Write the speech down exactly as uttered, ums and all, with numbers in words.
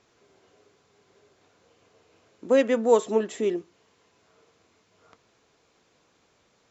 бэби босс мультфильм